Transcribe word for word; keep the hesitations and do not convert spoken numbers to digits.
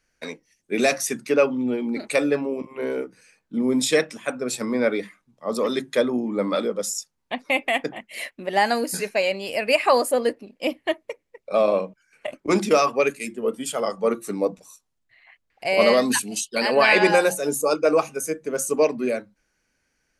يعني ريلاكسد كده، وبنتكلم ون... ونشات لحد ما شمينا ريحه. عاوز اقول لك كلوا لما قالوا يا بس. بالهنا والشفا، يعني الريحة وصلتني. اه. وانت بقى اخبارك ايه؟ انت ما قلتليش على اخبارك في المطبخ. وانا آه، بقى مش مش يعني هو عيب ان انا انا اسال السؤال ده لواحده ست، بس برضه يعني.